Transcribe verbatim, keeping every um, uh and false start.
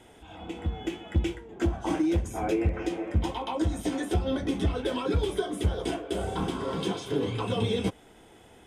R D X. R D X. I will sing the song, make the girl them a lose themselves. Cash flow.